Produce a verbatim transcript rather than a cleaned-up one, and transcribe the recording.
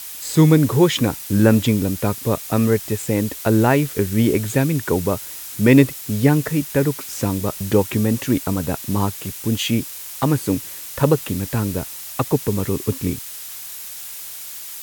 ꯁꯨꯃꯟ ꯘꯣꯁꯅ ꯂꯝꯖꯤꯡ ꯂꯝꯇꯥꯛꯄ ꯑꯃꯔꯇ꯭ꯌ ꯁꯦꯟ ꯑꯦ ꯂꯥꯏꯐ ꯔꯤꯑꯦꯛꯖꯥꯃꯤꯟ ꯀꯧꯕ ꯃꯤꯅꯤꯠ ꯌꯥꯡꯈꯩ ꯇꯔꯨꯛ ꯁꯥꯡꯕ ꯗꯣꯀꯨꯃꯦꯟꯇꯔꯤ ꯑꯃꯗ ꯃꯍꯥꯛꯀꯤ ꯄꯨꯟꯁꯤ ꯑꯃꯁꯨꯡ ꯊꯕꯛꯀꯤ ꯃꯇꯥꯡꯗ ꯑꯀꯨꯞꯄ ꯃꯔꯣꯜ ꯎꯠꯂꯤ꯫